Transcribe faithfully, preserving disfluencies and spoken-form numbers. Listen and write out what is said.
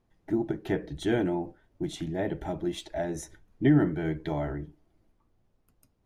Gilbert kept a journal which he later published as "Nuremberg Diary".